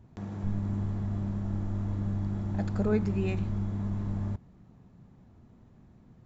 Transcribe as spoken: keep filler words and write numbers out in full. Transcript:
открой дверь